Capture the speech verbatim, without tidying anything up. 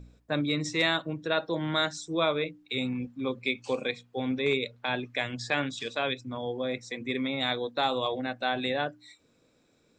también sea un trato más suave en lo que corresponde al cansancio, ¿sabes? No voy a sentirme agotado a una tal edad